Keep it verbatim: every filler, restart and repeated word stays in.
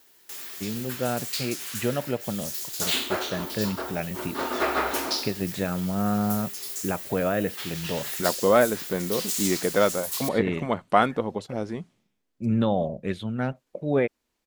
Hay un lugar que yo no lo conozco, pero que está entre mis planes ir, que se llama la Cueva del Esplendor. La Cueva del Esplendor, ¿y de qué trata? ¿Es como, es Sí, como espantos o cosas así? no, es una cueva.